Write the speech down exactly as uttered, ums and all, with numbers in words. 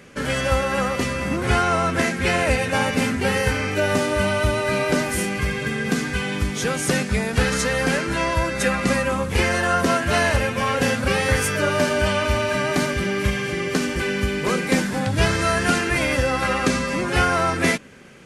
No me quedan inventos. Yo sé que me lleven mucho, pero quiero volver por el resto. Porque jugando al olvido no me...